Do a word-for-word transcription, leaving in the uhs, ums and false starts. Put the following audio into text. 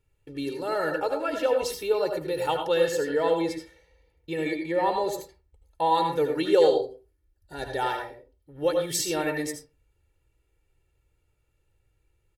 to be learned. Otherwise, you always feel like a bit helpless, or you're always, you know, you're, you're almost on the real uh, diet. What you see on an Instagram.